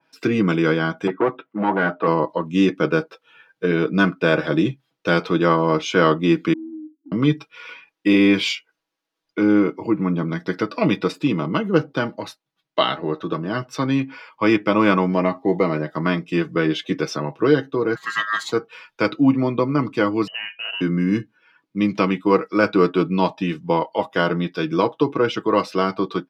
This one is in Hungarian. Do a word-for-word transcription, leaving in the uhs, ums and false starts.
streameli a játékot, magát a, a gépedet nem terheli, tehát hogy a, se a gé pé semmit, és hogy mondjam nektek, tehát amit a Steamen megvettem, azt bárhol tudom játszani, ha éppen olyanom van, akkor bemegyek a Man Cave-be, és kiteszem a projektorra, tehát úgy mondom, nem kell hozzá mű, mint amikor letöltöd natívba akármit egy laptopra, és akkor azt látod, hogy